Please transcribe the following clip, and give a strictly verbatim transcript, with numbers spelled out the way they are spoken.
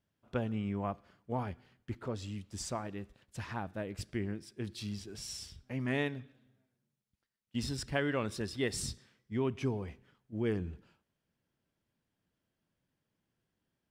burning you up. Why? Because you decided to have that experience of Jesus. Amen. Jesus carried on and says, yes, your joy will